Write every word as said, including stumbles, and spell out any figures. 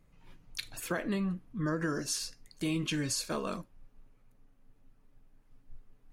A threatening, murderous, dangerous fellow.